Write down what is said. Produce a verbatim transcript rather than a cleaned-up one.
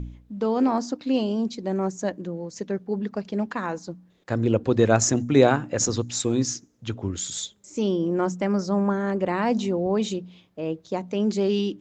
do nosso cliente, da nossa, do setor público aqui no caso. Camila, poderá se ampliar essas opções de cursos? Sim, nós temos uma grade hoje é, que atende aí